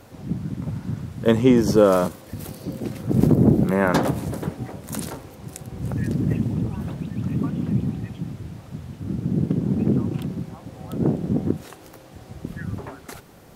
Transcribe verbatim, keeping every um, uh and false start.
And he's, uh, man.